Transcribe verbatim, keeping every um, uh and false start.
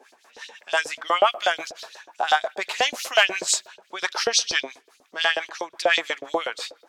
as he grew up, and uh, became friends with a Christian man called David Wood.